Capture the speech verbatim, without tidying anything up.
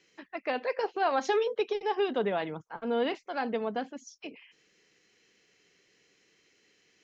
だからタコスはまあ庶民的なフードではあります。あの、レストランでも出すし、